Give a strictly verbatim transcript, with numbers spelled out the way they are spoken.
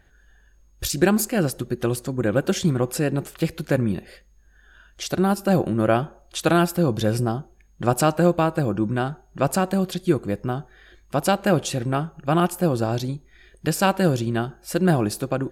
Příbramské zastupitelstvo bude v letošním roce jednat v těchto termínech: čtrnáctého února, čtrnáctého března, dvacátého pátého dubna, dvacátého třetího května, dvacátého června, dvanáctého září, desátého října, sedmého listopadu